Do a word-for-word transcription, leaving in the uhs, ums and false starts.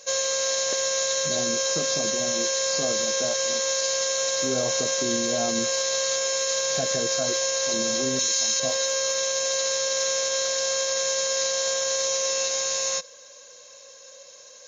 And it's upside down. Sorry about that. Yeah, I've got the um, taco tape on the wheels on top.